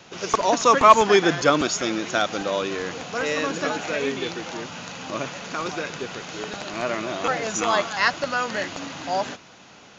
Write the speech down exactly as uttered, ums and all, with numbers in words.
It's also probably the dumbest thing that's happened all year. But it's the most entertaining. Different here? What? How is that different here? I don't know. It's like, at the moment, all